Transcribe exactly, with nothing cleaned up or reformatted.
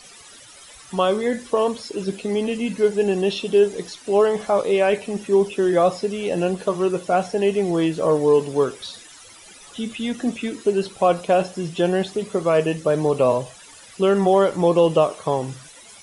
MyWeirdPrompts is a community-driven initiative exploring how A I can fuel curiosity and uncover the fascinating ways our world works. G P U compute for this podcast is generously provided by Modal. Learn more at modal dot com.